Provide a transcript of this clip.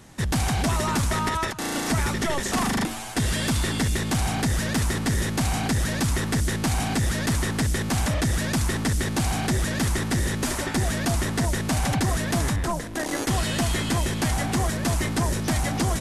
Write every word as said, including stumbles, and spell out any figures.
While I rhyme, the crowd jumps up.